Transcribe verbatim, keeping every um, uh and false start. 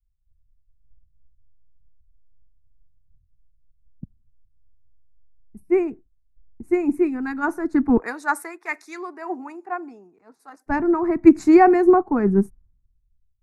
Sim, sim, sim, o negócio é tipo, eu já sei que aquilo deu ruim pra mim, eu só espero não repetir a mesma coisa.